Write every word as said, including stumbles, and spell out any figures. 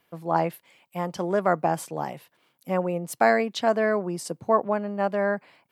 of life and to live our best life. And we inspire each other, we support one another,